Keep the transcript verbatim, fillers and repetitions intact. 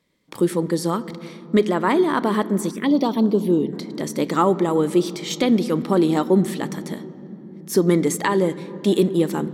Prüfung gesorgt. Mittlerweile aber hatten sich alle daran gewöhnt, dass der graublaue Wicht ständig um Polly herumflatterte. Zumindest alle, die in ihr Vampir